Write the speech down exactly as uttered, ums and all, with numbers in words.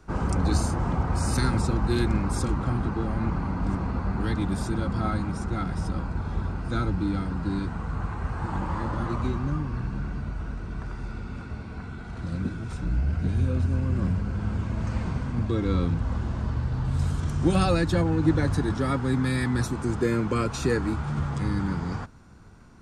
It just sounds so good and so comfortable. I'm, I'm ready to sit up high in the sky, so that'll be all good. Everybody getting on. What the hell's going on? But um, we'll holler at y'all when we get back to the driveway, man. Mess with this damn box Chevy and. Uh,